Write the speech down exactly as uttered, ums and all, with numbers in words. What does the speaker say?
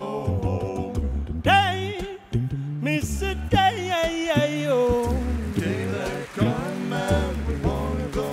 Day, Mister Day, oh. Day that comes.